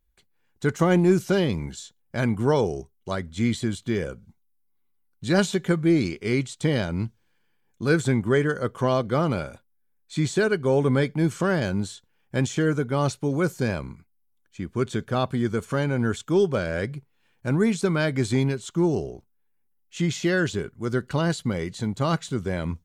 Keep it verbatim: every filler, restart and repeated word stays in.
to try new things and grow like Jesus did. Jessica B., age ten, lives in Greater Accra, Ghana. She set a goal to make new friends and share the gospel with them. She puts a copy of the Friend in her school bag and reads the magazine at school. She shares it with her classmates and talks to them